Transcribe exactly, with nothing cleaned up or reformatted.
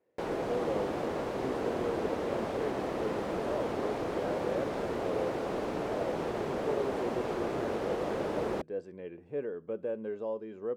Designated hitter, but then there's all these rip